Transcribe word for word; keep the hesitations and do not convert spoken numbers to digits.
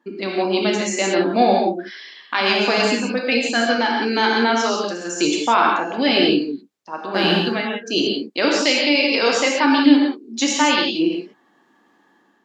eu morri, mas esse ano eu morro. Aí foi assim que eu fui pensando na, na, nas outras, assim, tipo, ah, tá doendo, tá doendo, mas assim, eu sei que eu sei o caminho de saída.